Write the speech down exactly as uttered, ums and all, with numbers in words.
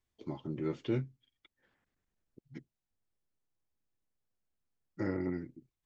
machen dürfte. Äh,